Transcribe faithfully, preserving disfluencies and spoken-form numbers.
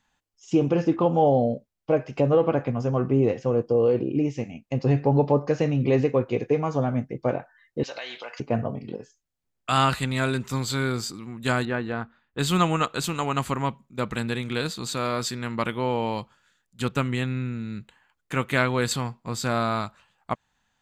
siempre estoy como practicándolo para que no se me olvide, sobre todo el listening. Entonces pongo podcast en inglés de cualquier tema solamente para estar ahí practicando mi inglés. Ah, genial, entonces ya, ya, ya. Es una buena, es una buena forma de aprender inglés, o sea, sin embargo, yo también creo que hago eso, o sea,